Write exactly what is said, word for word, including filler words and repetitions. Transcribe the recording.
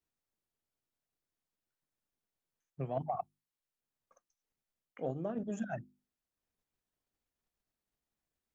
Valla onlar güzel.